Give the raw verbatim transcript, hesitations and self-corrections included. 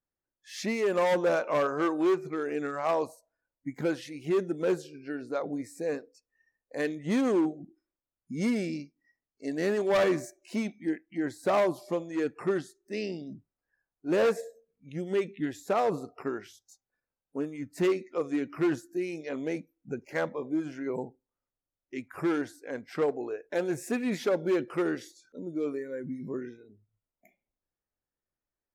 she and all that are her with her in her house, because she hid the messengers that we sent. And you, ye, in any wise keep your, yourselves from the accursed thing, lest you make yourselves accursed when you take of the accursed thing and make the camp of Israel a curse and trouble it. And the city shall be accursed. Let me go to the N I V version.